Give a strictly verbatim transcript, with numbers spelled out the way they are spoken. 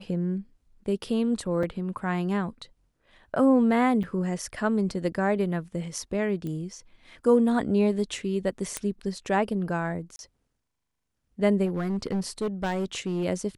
him, they came toward him crying out, "O man who has come into the garden of the Hesperides, go not near the tree that the sleepless dragon guards." Then they went and stood by a tree as if